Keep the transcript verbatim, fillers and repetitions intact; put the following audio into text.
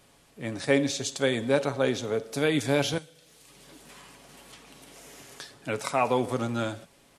In Genesis tweeëndertig lezen we twee versen. En het gaat over een,